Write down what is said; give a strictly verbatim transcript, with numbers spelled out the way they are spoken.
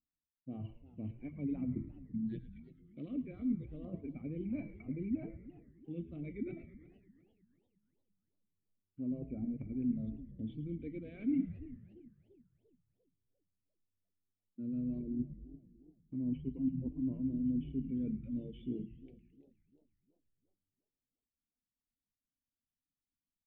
صح صح، احمد العب بالليفت. خلاص يا عم، خلاص اتعادلنا اتعادلنا. خلص على كده. خلاص يا عم اتعادلنا، مبسوط انت كده يعني؟ لا لا لا والله. انا مبسوط، انا انا انا أنا مبسوط بجد، انا مبسوط.